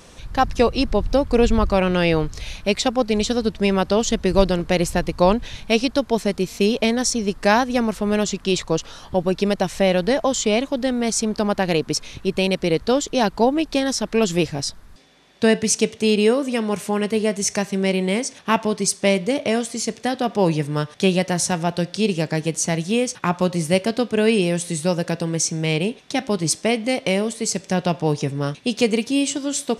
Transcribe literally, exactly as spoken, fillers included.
κάποιο ύποπτο κρούσμα κορονοϊού. Έξω από την είσοδο του τμήματος επιγόντων περιστατικών έχει τοποθετηθεί ένας ειδικά διαμορφωμένος οικίσκος, όπου εκεί μεταφέρονται όσοι έρχονται με συμπτώματα γρίπης, είτε είναι πυρετός ή ακόμη και ένας απλός βήχας. Το επισκεπτήριο διαμορφώνεται για τις καθημερινές από τις πέντε έως τις επτά το απόγευμα και για τα Σαββατοκύριακα και τις αργίες από τις δέκα το πρωί έως τις δώδεκα το μεσημέρι και από τις πέντε έως τις επτά το απόγευμα. Η κεντρική είσοδος στο